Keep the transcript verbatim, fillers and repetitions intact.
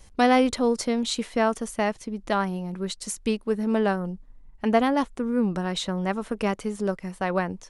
My lady told him she felt herself to be dying and wished to speak with him alone, and then I left the room, but I shall never forget his look as I went.